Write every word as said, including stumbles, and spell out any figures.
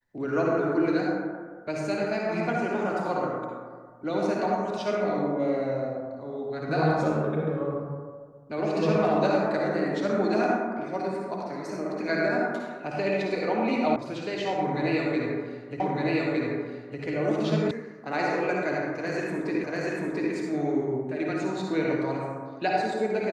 والرب وكل ده، بس انا فاهم هي مرسى البحر هتفرج. لو مثلا انت عمرك رحت شرم او او غردقه رحت قبل مثلا، كده اه. لو رحت شرم رحت او اه. دهب كمان، يعني شرم ودهب الحوار ده فيهم اكتر. يعني مثلا لو رحت غردقه هتلاقي شاطئ رملي، او مش هتلاقي شعاب مرجانيه وكده، لكن مرجانيه وكده لكن لو رحت شرم، انا عايز اقول لك انا كنت نازل في اوتيل، نازل في اوتيل اسمه تقريبا سو سكوير، لو تعرف. لا، سو سكوير ده